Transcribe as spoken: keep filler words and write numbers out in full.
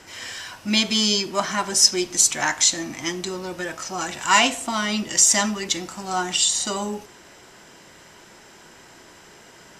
Maybe we'll have a sweet distraction and do a little bit of collage. I find assemblage and collage so